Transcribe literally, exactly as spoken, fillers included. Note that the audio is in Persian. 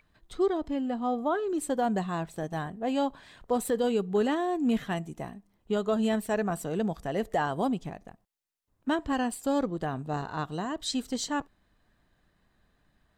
تو را پله ها وای می‌ایستادن به حرف زدن و یا با صدای بلند می‌خندیدن یا گاهی هم سر مسائل مختلف دعوا می‌کردن. من پرستار بودم و اغلب شیفت شب